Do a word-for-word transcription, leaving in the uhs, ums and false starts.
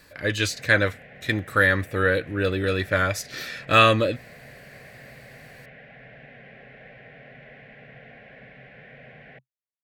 I just kind of can cram through it really, really fast. Um,